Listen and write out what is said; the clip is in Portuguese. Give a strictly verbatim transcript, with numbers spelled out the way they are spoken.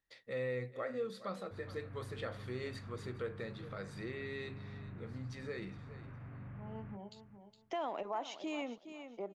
É, quais os passatempos aí que você já fez, que você pretende fazer? Me diz aí. Uhum. Então, eu acho que é